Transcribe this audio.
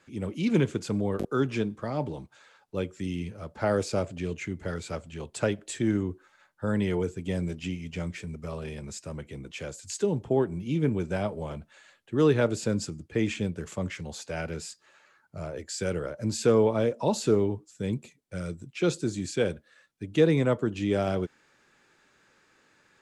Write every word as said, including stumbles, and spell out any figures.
you know, even if it's a more urgent problem, like the uh, paraesophageal, true paraesophageal type two hernia with, again, the G E junction, the belly and the stomach and the chest. It's still important, even with that one, to really have a sense of the patient, their functional status, uh, et cetera. And so I also think, uh, that just as you said, that getting an upper G I with